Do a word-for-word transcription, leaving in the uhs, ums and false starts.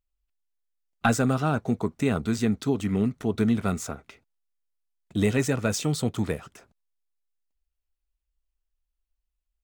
Azamara a concocté un deuxième tour du monde pour deux mille vingt-cinq. Les réservations sont ouvertes.